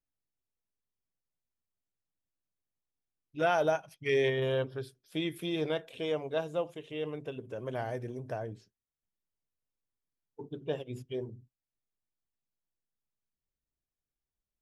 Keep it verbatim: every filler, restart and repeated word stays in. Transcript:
لا لا، في في في في هناك خيم جاهزه، وفي خيم انت اللي بتعملها عادي اللي انت عايزه. ممكن تحجز فين؟